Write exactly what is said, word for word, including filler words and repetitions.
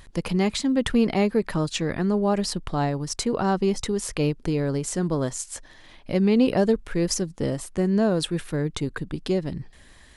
The connection between agriculture and the water supply was too obvious to escape the early symbolists, and many other proofs of this than those referred to could be given.